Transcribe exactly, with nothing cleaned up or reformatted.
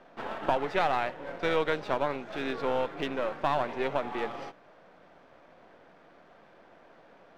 保不下来，最后跟小棒就是说拼了，发完直接换边。